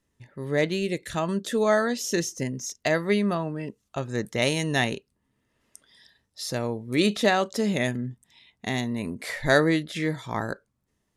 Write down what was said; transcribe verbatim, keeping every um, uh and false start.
ready to come to our assistance every moment of the day and night. So reach out to Him and encourage your heart.